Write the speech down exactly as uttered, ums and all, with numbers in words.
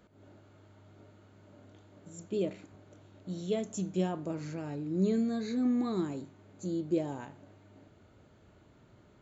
сбер я тебя обожаю не нажимай тебя